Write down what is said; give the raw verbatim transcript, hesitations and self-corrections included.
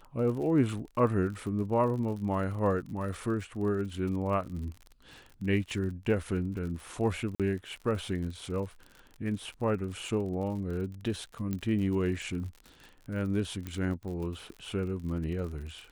I have always uttered from the bottom of my heart my first words in Latin, nature deafened and forcibly expressing itself in spite of so long a discontinuation, and this example is said of many others.